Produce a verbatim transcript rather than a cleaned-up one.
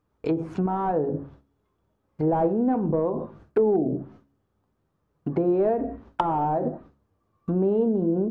small. Line number two. There are many